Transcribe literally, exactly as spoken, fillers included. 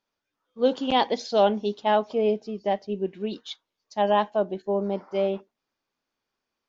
Looking at the sun, he calculated that he would reach Tarafa before midday.